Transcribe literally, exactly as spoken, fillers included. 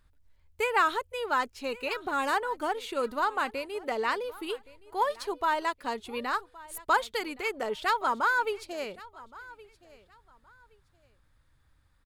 તે રાહતની વાત છે કે ભાડાનું ઘર શોધવા માટેની દલાલી ફી કોઈ છુપાયેલા ખર્ચ વિના સ્પષ્ટ રીતે દર્શાવવામાં આવી છે.